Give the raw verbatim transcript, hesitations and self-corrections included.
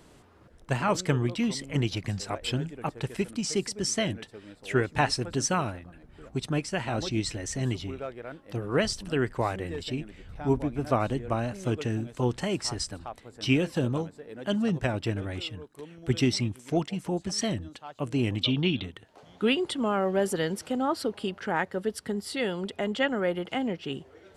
The house can reduce energy consumption up to fifty-six percent through a passive design, which makes the house use less energy. The rest of the required energy will be provided by a photovoltaic system, geothermal and wind power generation, producing forty-four percent of the energy needed. Green Tomorrow residents can also keep track of its consumed and generated energy.